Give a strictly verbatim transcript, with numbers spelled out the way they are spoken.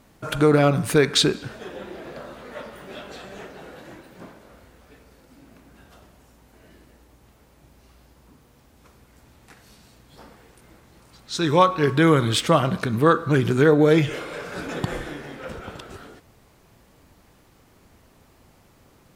I have to go down and fix it. See, what they're doing is trying to convert me to their way.